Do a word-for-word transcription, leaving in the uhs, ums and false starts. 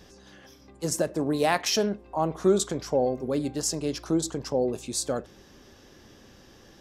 is that the reaction on cruise control, the way you disengage cruise control if you start